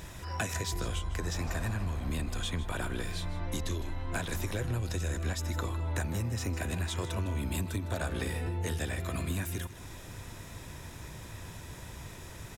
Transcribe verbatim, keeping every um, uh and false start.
Hay gestos que desencadenan movimientos imparables. Y tú, al reciclar una botella de plástico, también desencadenas otro movimiento imparable, el de la economía circular.